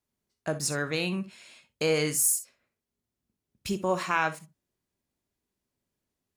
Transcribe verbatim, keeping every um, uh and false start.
observing is people have